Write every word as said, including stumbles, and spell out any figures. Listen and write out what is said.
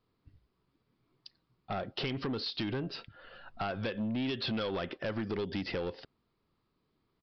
uh, came from a student uh, that needed to know like every little detail of